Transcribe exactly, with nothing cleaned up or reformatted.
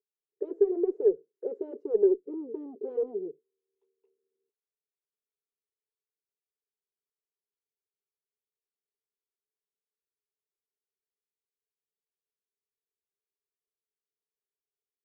Ƙasar Masar ƙasa ce mai ɗimbin tarihi.